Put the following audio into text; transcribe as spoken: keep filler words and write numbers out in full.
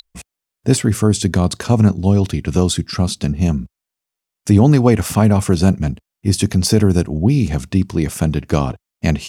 This refers to God's covenant loyalty to those who trust in Him. The only way to fight off resentment is to consider that we have deeply offended God, and